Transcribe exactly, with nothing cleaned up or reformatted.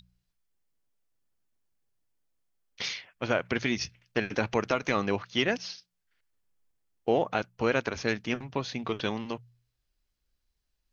O sea, ¿preferís teletransportarte a donde vos quieras o a- poder atrasar el tiempo cinco segundos?